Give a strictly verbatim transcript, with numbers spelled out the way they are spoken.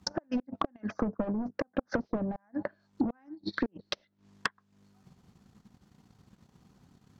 salir con el futbolista profesional Wayne Bridge.